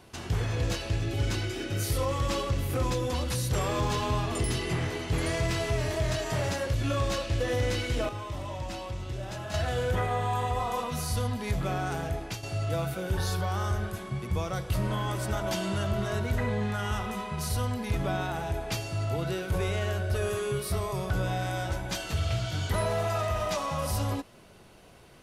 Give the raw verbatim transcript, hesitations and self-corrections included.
Jag försvann, det bara knas när de nämner din namn. Som de bär, och det vet du så väl.